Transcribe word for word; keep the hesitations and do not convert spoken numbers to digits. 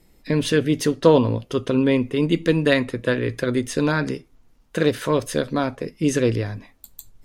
È un servizio autonomo, totalmente indipendente dalle tradizionali tre forze armate israeliane.